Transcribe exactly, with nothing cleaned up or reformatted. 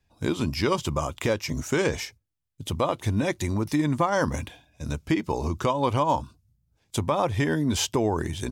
isn't just about catching fish. It's about connecting with the environment and the people who call it home. It's about hearing the stories and